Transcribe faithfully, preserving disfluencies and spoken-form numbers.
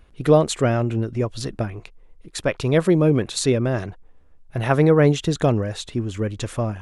He glanced round and at the opposite bank, expecting every moment to see a man, and having arranged his gun rest, he was ready to fire.